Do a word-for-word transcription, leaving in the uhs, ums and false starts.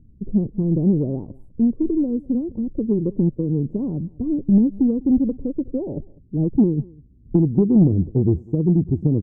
who can't find anywhere else, including those who aren't actively looking for a new job, but might be open to the perfect role, like me. In a given month, over seventy percent of